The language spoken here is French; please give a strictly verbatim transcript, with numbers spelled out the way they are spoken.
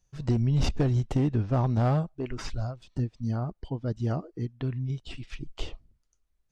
Des municipalités de Varna, Beloslav, Devnya, Provadia et Dolni Tchiflik.